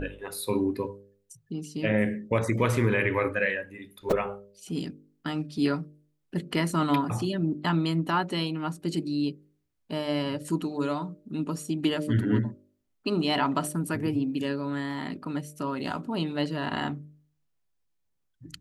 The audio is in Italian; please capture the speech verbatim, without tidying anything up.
in assoluto. Sì, sì. Eh, quasi quasi me le riguarderei addirittura. Sì, anch'io, perché sono Ah, sì am- ambientate in una specie di eh, futuro, un possibile futuro. mhm. Quindi era abbastanza credibile come, come storia. Poi invece